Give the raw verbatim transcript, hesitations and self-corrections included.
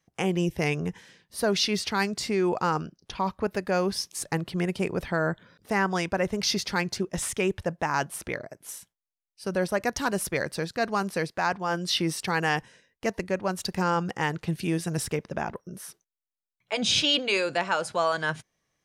anything. So she's trying to um, talk with the ghosts and communicate with her family, but I think she's trying to escape the bad spirits. So there's like a ton of spirits. There's good ones, there's bad ones. She's trying to get the good ones to come and confuse and escape the bad ones. And she knew the house well enough